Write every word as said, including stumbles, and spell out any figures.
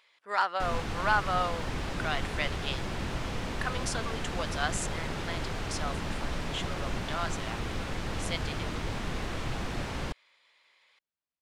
"Bravo, bravo!" cried Fred again, coming suddenly towards us and planting himself in front of Monsieur Robindarzak. He said to him,